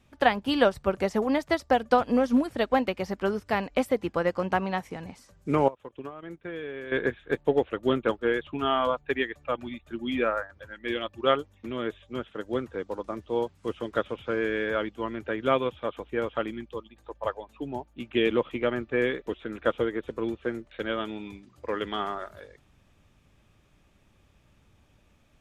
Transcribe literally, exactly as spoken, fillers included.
Tranquilos, porque según este experto no es muy frecuente que se produzcan este tipo de contaminaciones. No, afortunadamente es, es poco frecuente, aunque es una bacteria que está muy distribuida en, en el medio natural, no es no es frecuente, por lo tanto pues son casos eh, habitualmente aislados, asociados a alimentos listos para consumo y que lógicamente pues en el caso de que se producen generan un problema eh,